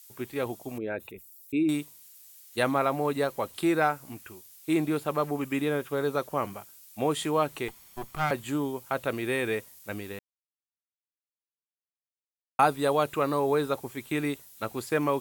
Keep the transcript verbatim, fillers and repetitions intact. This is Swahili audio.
kupitia hukumu yake hii ya mara moja kwa kila mtu. Hii ndiyo sababu Biblia inatueleza kwamba moshi wake hupaa juu hata milele na milele. Baadhi ya watu wanaoweza kufikiri na kusema